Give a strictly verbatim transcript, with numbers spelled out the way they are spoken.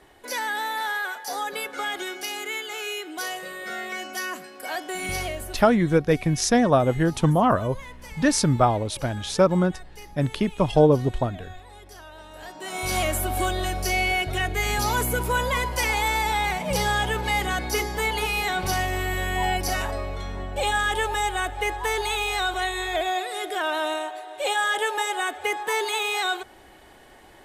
Tell you that they can sail out of here tomorrow, disembowel a Spanish settlement, and keep the whole of the plunder.